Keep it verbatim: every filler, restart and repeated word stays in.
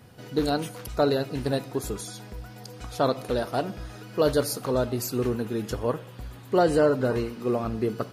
dengan talian internet khusus. Syarat kelayakan: pelajar sekolah di seluruh negeri Johor, pelajar dari golongan B empat